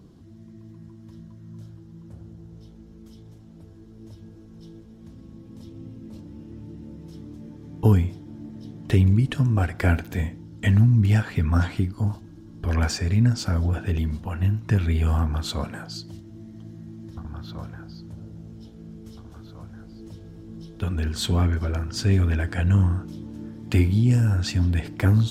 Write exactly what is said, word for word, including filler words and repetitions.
Hoy te invito a embarcarte en un viaje mágico por las serenas aguas del imponente río Amazonas. Amazonas, Amazonas, donde el suave balanceo de la canoa te guía hacia un descanso